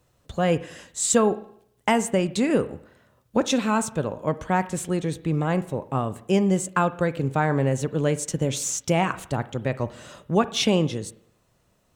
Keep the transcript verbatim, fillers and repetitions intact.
play. So as they do, what should hospital or practice leaders be mindful of in this outbreak environment as it relates to their staff, Doctor Bickle? What changes